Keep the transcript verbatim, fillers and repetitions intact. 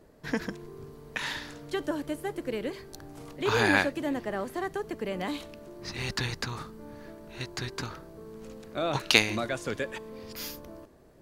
ちょっと手伝ってくれる？リビングの食器棚からお皿取ってくれない？えっとえっとえっとえっとオッケー。任せといて。